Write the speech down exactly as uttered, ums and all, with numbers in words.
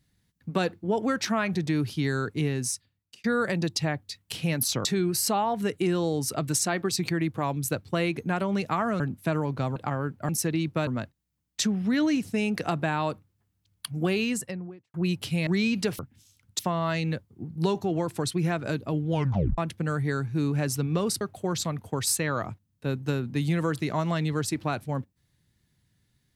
But what we're trying to do here is cure and detect cancer, to solve the ills of the cybersecurity problems that plague not only our own federal government, our own city, but to really think about ways in which we can redefine local workforce. We have a, a one entrepreneur here who has the most course on Coursera, the, the, the university, the online university platform.